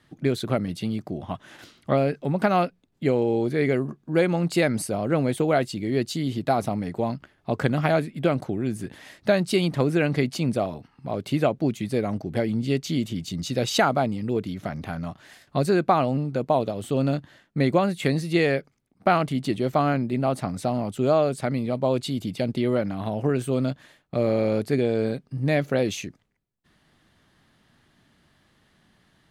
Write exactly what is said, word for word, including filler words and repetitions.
六十块美金一股哈。呃，我们看到有这个 Raymond James 啊，认为说未来几个月记忆体大厂美光哦，可能还要一段苦日子，但建议投资人可以尽早哦提早布局这档股票，迎接记忆体景气在下半年落底反弹哦。哦，这是霸龙的报道说呢，美光是全世界半导体解决方案领导厂商啊，主要产品要包括记忆体，像 D RAM 啊，或者说呢，呃，这个 N A N D Flash。